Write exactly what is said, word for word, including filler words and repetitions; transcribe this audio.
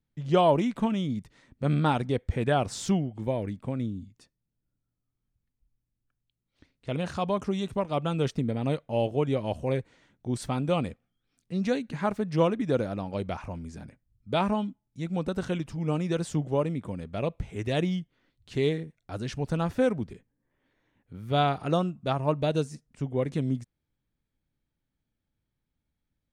یاری کنید، به مرگ پدر سوگواری کنید. کلمه خباک رو یک بار قبلا داشتیم، به معنای آغل یا آخور گوسفندانه. اینجا یک حرف جالبی داره الان آقای بهرام میزنه. بهرام یک مدت خیلی طولانی داره سوگواری میکنه برای پدری که ازش متنفر بوده و الان به هر حال بعد از سوگواری که می